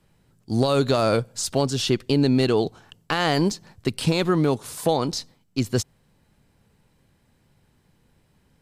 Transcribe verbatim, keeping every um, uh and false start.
logo sponsorship in the middle, and the Canberra Milk font is the